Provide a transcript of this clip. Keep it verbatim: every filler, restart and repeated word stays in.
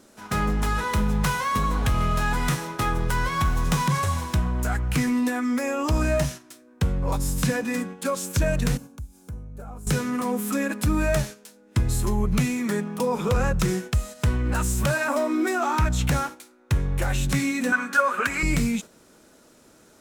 Takim nie miluję, od stredy do středu. Dál se mnou flirtuje s hudnými pohledy. Na svého miláčka každý den dohlíž.